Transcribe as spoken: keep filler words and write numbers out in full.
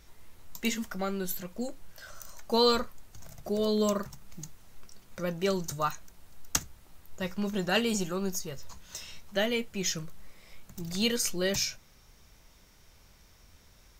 Пишем в командную строку color, color, пробел два. Так, мы придали зеленый цвет. Далее пишем dir slash